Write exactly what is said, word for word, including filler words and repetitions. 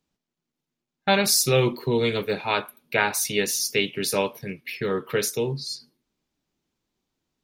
How does slow cooling of the hot gaseous state result in pure crystals?